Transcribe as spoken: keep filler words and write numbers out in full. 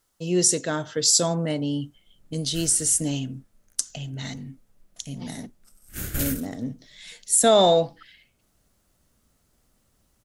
use it, God, for so many. In Jesus' name, amen. Amen. Amen. So